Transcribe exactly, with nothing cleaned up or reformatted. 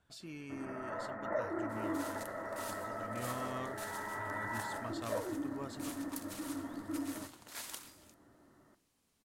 Si sempet lah junior junior di masa waktu itu gue sempet